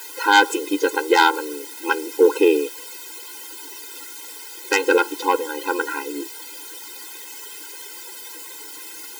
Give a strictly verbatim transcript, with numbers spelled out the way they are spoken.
ถ้าสิ่งที่จะสัญญามันมันโอเคแป้งจะรับผิดชอบยังไงถ้ามันหายอีก